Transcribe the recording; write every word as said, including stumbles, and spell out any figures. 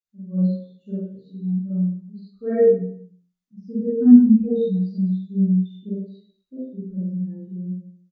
The voice just choked as she went on. "Miss Craven, as to the contemplation of some strange, yet ghostly present idea,